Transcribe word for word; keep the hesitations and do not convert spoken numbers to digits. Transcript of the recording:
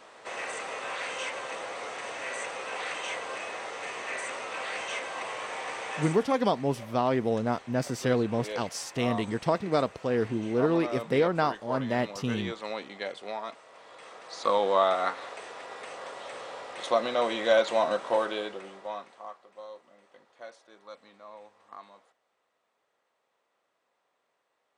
When we're talking about most valuable and not necessarily most outstanding, you're talking about a player who literally, if they are not on that team. Videos on what you guys want. So, uh, just let me know what you guys want recorded or you want talked about, anything tested, let me know. I'm a